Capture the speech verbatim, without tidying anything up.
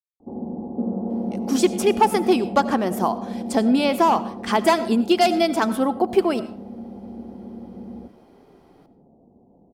구십칠 퍼센트에 육박하면서 전미에서 가장 인기가 있는 장소로 꼽히고 있다.